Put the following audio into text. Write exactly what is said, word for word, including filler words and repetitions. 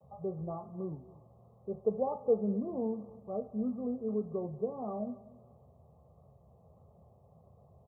does not move. If the block doesn't move, right, usually it would go down